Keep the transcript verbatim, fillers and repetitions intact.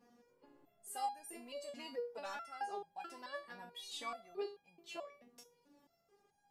Serve this immediately with parathas or butter naan and I'm sure you will enjoy it.